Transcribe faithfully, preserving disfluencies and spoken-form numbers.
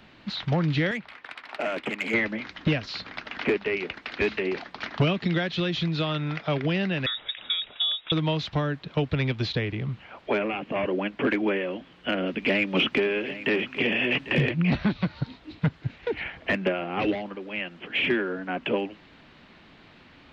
Morning, Jerry. Uh, can you hear me? Yes. Good deal. Good deal. Well, congratulations on a win and, for the most part, opening of the stadium. Well, I thought it went pretty well. Uh, the game was good. Good, good, good. And uh, I wanted to win for sure, and I told them